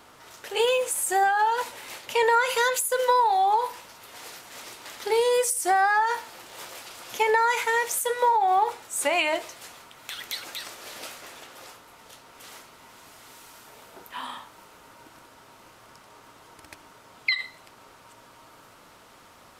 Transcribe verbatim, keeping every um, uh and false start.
Please, sir, can I have some more? Please, sir, can I have some more? Say it.